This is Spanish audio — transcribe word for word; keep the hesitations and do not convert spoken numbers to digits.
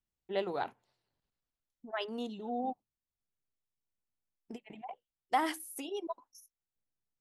el lugar. No hay ni luz. Dime, dime. Ah, sí, no.